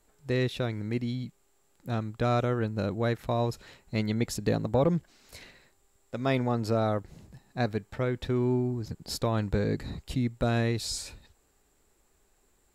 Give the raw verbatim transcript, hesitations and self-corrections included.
there showing the MIDI um, data and the wave files, and your mixer down the bottom. The main ones are Avid Pro Tools, Steinberg Cubase,